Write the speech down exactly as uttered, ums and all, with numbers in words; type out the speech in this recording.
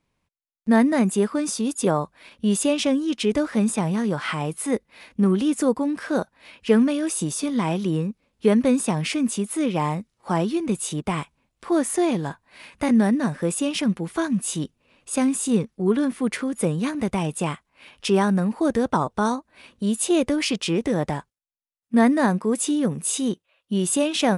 暖暖结婚许久，与先生一直都很想要有孩子，努力做功课，仍没有喜讯来临。原本想顺其自然怀孕的期待破碎了，但暖暖和先生不放弃，相信无论付出怎样的代价，只要能获得宝宝，一切都是值得的。暖暖鼓起勇气，与先生